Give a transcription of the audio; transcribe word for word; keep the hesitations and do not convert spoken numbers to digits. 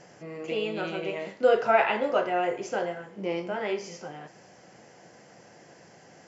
paint or something no correct I know got that one it's not that one the one I use is not that one